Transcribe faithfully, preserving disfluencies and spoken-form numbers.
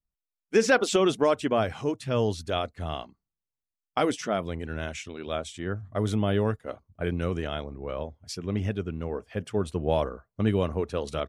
This episode is brought to you by Hotels dot com. I was traveling internationally last year. I was in Mallorca. I didn't know the island well. I said, let me head to the north, head towards the water. Let me go on Hotels dot